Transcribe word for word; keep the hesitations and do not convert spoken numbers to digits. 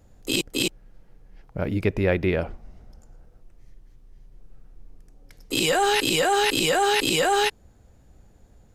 Well, you get the idea. Yeah, yeah, yeah, yeah.